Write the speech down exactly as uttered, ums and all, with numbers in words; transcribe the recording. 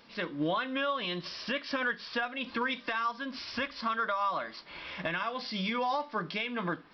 It's at one million six hundred seventy-three thousand six hundred dollars. And I will see you all for game number